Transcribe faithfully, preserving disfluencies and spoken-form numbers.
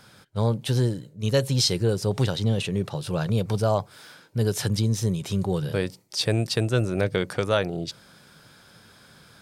然后就是你在自己写歌的时候不小心那个旋律跑出来，你也不知道那个曾经是你听过的。对，前前阵子那个刻在你